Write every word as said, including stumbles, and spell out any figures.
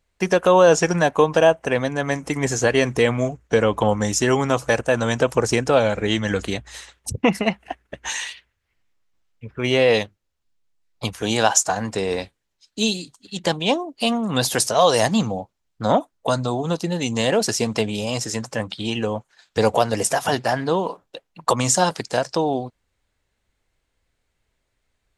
Tito, acabo de hacer una compra tremendamente innecesaria en Temu, pero como me hicieron una oferta de noventa por ciento, agarré y me bloqueé. Influye, influye bastante. Y, y también en nuestro estado de ánimo, ¿no? Cuando uno tiene dinero se siente bien, se siente tranquilo, pero cuando le está faltando, comienza a afectar tu...